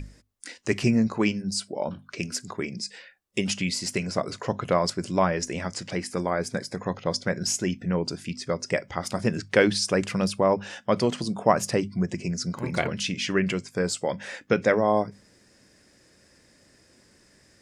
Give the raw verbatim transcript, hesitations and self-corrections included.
The King and Queens one, Kings and Queens, introduces things like there's crocodiles with lyres that you have to place the lyres next to the crocodiles to make them sleep in order for you to be able to get past. And I think there's ghosts later on as well. My daughter wasn't quite as taken with the Kings and Queens okay. one. She, she enjoyed the first one. But there are...